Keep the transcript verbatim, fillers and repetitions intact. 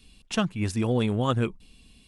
Chunky is the only one who